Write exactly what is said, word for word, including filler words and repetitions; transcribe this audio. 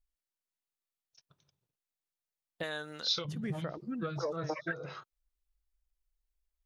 And so, to be fair, I'm gonna let's, let's,